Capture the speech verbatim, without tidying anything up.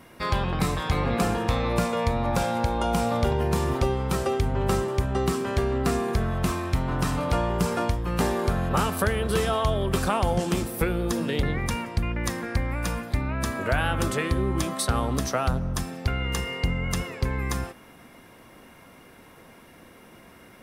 My friends, they all call me fooling, driving two weeks on the trot.